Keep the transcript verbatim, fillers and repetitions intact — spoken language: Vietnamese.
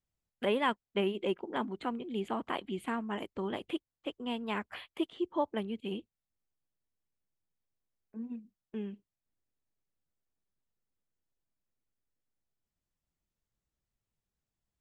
Đấy là đấy đấy cũng là một trong những lý do tại vì sao mà lại tớ lại thích thích nghe nhạc, thích hip hop là như thế. Ừ. Ừ.